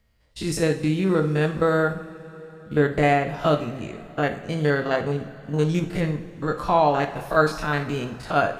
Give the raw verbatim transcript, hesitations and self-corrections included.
She said, do you remember your dad hugging you? Like in your, like when, when you can recall like the first time being touched.